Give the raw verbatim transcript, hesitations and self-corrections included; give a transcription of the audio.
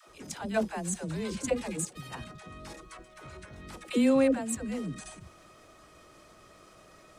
저녁 방송을 시작하겠습니다. 비오의 방송은